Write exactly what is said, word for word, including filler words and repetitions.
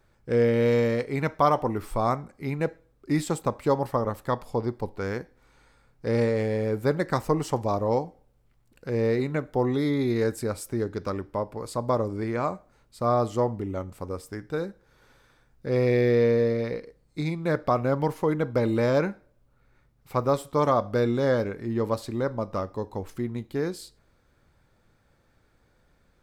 Ε, είναι πάρα πολύ φαν. Είναι ίσως τα πιο όμορφα γραφικά που έχω δει ποτέ. Ε, δεν είναι καθόλου σοβαρό. Ε, είναι πολύ έτσι αστείο και τα λοιπά, σαν παροδία, σαν Zombieland φανταστείτε. Ε, είναι πανέμορφο, είναι Bel Air. Φαντάσου τώρα Bel Air, ηλιοβασιλέματα, κοκοφίνικες.